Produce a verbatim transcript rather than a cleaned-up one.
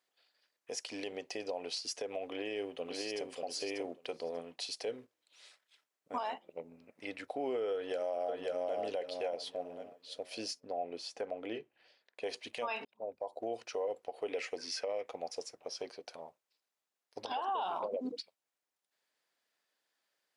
Est-ce qu'ils les mettaient dans le système anglais ou dans le système français ou peut-être dans un autre système? Ouais. Euh, et du coup, il euh, y a, y a un ami là qui a son, son fils dans le système anglais qui a expliqué un ouais. peu son parcours, tu vois, pourquoi il a choisi ça, comment ça s'est passé, et cetera. Ah.